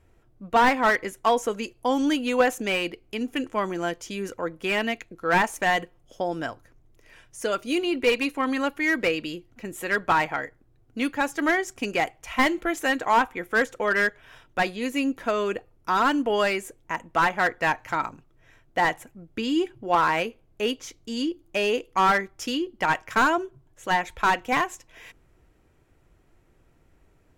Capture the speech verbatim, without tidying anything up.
ByHeart is also the only U S-made infant formula to use organic, grass-fed, whole milk. So if you need baby formula for your baby, consider ByHeart. New customers can get ten percent off your first order by using code ONBOYS at by heart dot com. That's B Y H E A R T dot com slash podcast.